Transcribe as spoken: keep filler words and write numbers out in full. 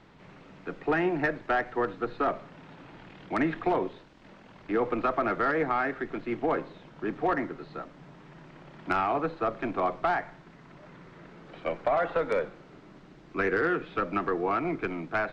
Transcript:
The plane heads back towards the sub. When he's close, he opens up on a very high-frequency voice, reporting to the sub. Now the sub can talk back. So far, so good. Later, sub number one can pass